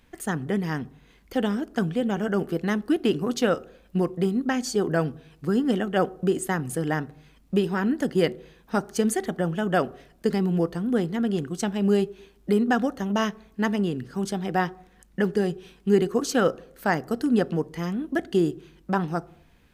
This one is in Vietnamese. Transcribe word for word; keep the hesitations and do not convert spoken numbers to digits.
cắt giảm đơn hàng. Theo đó, Tổng Liên đoàn Lao động Việt Nam quyết định hỗ trợ một đến ba triệu đồng với người lao động bị giảm giờ làm, bị hoãn thực hiện hoặc chấm dứt hợp đồng lao động từ ngày mùng một tháng mười năm hai nghìn không trăm hai mươi đến ba mươi mốt tháng ba năm hai nghìn không trăm hai mươi ba. Đồng thời, người được hỗ trợ phải có thu nhập một tháng bất kỳ bằng hoặc